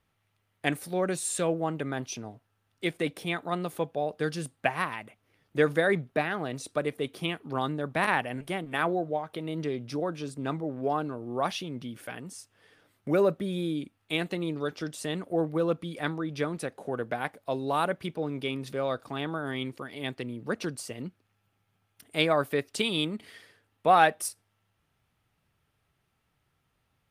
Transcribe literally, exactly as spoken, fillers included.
And Florida's so one-dimensional. If they can't run the football, they're just bad. They're very balanced, but if they can't run, they're bad. And again, now we're walking into Georgia's number one rushing defense. Will it be Anthony Richardson or will it be Emory Jones at quarterback? A lot of people in Gainesville are clamoring for Anthony Richardson, A R fifteen, but